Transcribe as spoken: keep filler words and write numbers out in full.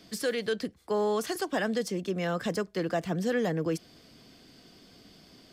소리도 듣고 산속 바람도 즐기며 가족들과 담소를 나누고 있습니다.